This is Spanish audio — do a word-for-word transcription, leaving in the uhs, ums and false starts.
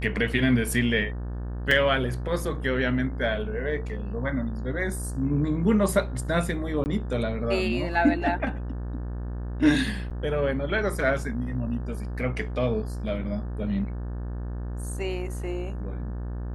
que prefieren decirle feo al esposo que obviamente al bebé, que bueno, los bebés, ninguno nace muy bonito, la verdad. Sí, ¿no? La verdad. Pero bueno, luego se hacen bien bonitos y creo que todos, la verdad, también. Sí, sí. Bueno.